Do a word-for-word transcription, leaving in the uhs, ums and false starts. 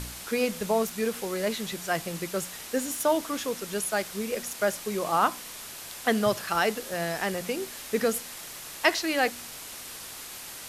create the most beautiful relationships, I think, because this is so crucial to just like really express who you are and not hide uh, anything, because actually like